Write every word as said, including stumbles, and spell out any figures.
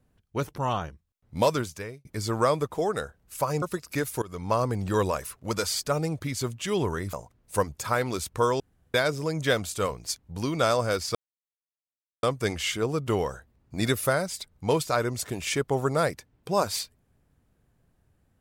with Prime. Mother's Day is around the corner. Find the perfect gift for the mom in your life with a stunning piece of jewelry. From timeless pearls to dazzling gemstones, Blue Nile has something she'll adore. Need it fast? Most items can ship overnight. Plus,